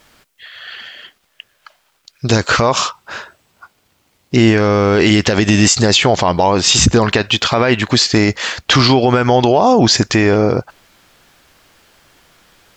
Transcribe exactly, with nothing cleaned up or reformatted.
D'accord. Et euh, et t'avais des destinations, enfin bon, si c'était dans le cadre du travail, du coup c'était toujours au même endroit ou c'était euh,